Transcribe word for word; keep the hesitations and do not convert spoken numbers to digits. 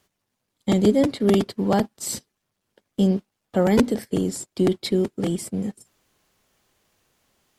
I didn't read what's in parentheses due to laziness.